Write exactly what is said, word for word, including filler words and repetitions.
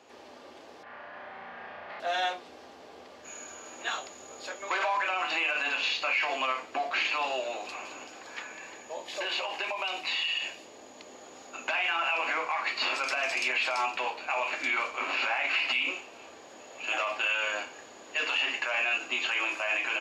Uh, nou, zeg maar. Goedemorgen dames en heren, dit is station Bokstel. Het is op dit moment bijna elf uur acht. We blijven hier staan tot elf uur vijftien. Zodat de intercitytreinen en de dienstregelingtreinen kunnen